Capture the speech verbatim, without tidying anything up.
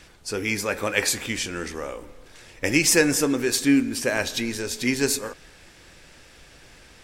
So he's like on executioner's row. And he sends some of his students to ask Jesus, Jesus,